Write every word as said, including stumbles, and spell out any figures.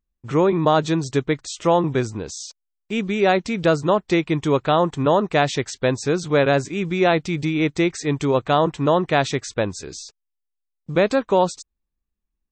Growing margins depict strong business. E B I T does not take into account non-cash expenses, whereas EBITDA takes into account non-cash expenses. Better costs.